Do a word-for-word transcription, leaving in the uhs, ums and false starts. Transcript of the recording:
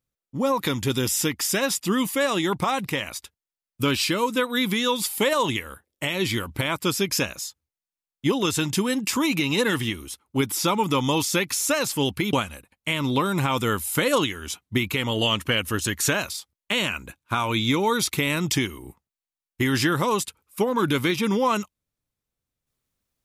Welcome to the Success Through Failure podcast, the show that reveals failure as your path to success. You'll listen to intriguing interviews with some of the most successful people on it and learn how their failures became a launchpad for success and how yours can too. Here's your host, former Division One